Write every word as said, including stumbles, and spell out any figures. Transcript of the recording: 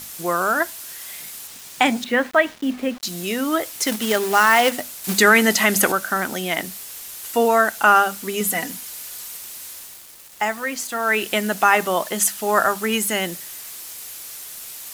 were. And just like he picked you to be alive during the times that we're currently in, for a reason. Every story in the Bible is for a reason.